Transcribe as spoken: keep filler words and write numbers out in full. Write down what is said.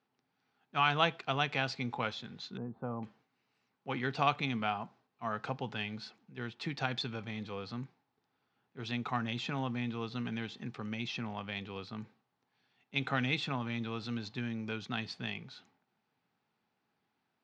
No, I like I like asking questions. And so what you're talking about are a couple things. There's two types of evangelism. There's incarnational evangelism and there's informational evangelism. Incarnational evangelism is doing those nice things.